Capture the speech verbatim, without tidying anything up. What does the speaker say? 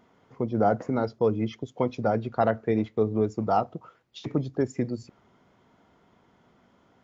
profundidade, sinais logísticos, quantidade de características do exudato, tipo de tecido